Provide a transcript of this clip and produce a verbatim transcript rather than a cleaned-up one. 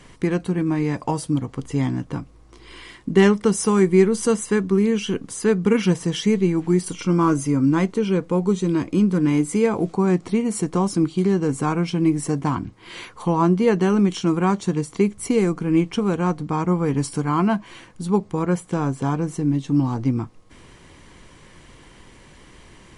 respiratorima je osmoro pacijenata. Delta soj virusa sve, bliže, sve brže se širi jugoistočnom Azijom. Najteže je pogođena Indonezija u kojoj je trideset osam hiljada zaraženih za dan. Holandija delimično vraća restrikcije i ograničava rad barova i restorana zbog porasta zaraze među mladima.